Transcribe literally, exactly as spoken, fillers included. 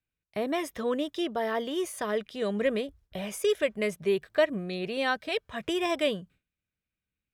M S Dhoni की बयालीस साल की उम्र में ऐसी फिटनेस देखकर मेरी आँखें फटी रह गईं।